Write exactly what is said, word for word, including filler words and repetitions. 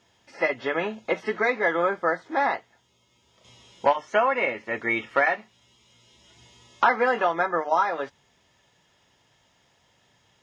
said Jimmy. It's the graveyard where we first met. Well, so it is, agreed Fred. I really don't remember why it was